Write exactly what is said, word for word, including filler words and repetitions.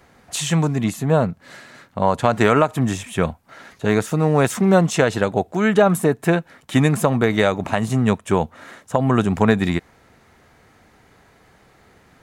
치신 분들이 있으면 어, 저한테 연락 좀 주십시오. 저희가 수능 후에 숙면 취하시라고 꿀잠 세트, 기능성 베개하고 반신욕조 선물로 좀 보내드리겠습니다.